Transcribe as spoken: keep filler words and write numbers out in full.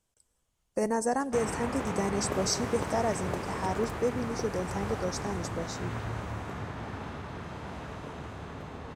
به نظرم دلتنگ دیدنش باشی بهتر از اینه که هر روز ببینیش و دلتنگ داشتنش باشی.